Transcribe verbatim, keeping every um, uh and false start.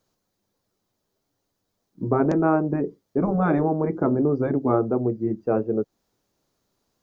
Mbanenande yari umwarimu muri Kaminuza y'u Rwanda mu gihe cya Jenoside.